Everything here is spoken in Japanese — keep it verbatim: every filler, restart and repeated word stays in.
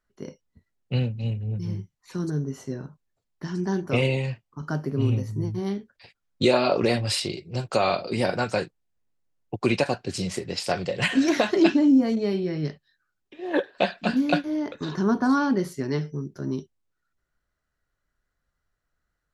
て、うんうんうんうんね、そうなんですよ。だんだんとえ分かっていくー、もんですうんうん。ね。いやー、羨ましい。なんか、いや、なんか、送りたかった人生でした、みたいな。いやいやいやいやいやいや。ねえ、もうたまたまですよね、本当に。